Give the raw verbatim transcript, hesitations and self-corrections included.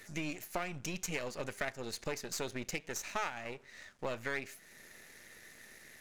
the fine details of the fractal displacement. So as we take this high, we'll have very